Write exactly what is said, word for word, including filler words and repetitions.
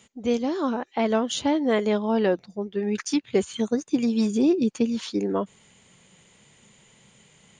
Dès lors, elle enchaîne les rôles dans de multiples séries télévisées et téléfilms.